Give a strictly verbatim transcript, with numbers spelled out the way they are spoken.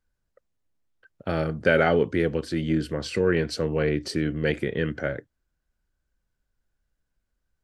uh, that I would be able to use my story in some way to make an impact.